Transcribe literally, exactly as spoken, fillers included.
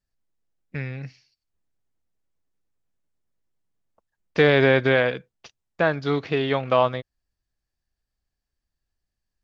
嗯，对对对，弹珠可以用到那